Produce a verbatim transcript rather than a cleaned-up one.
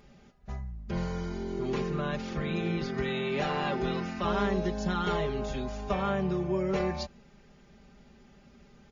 With my freeze ray I will find the time to find the words